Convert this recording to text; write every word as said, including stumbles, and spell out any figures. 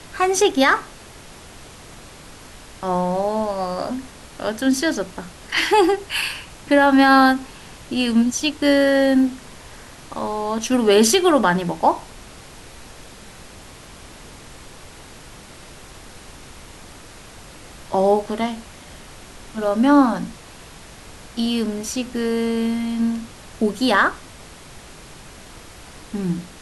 한식이야? 어, 어, 좀 쉬워졌다. 그러면 이 음식은 어, 주로 외식으로 많이 먹어? 어, 그래. 그러면 이 음식은 고기야? 응.